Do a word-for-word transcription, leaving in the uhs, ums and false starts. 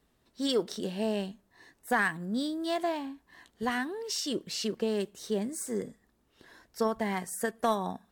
尤其是长年日的冷飕飕的天时，做得湿度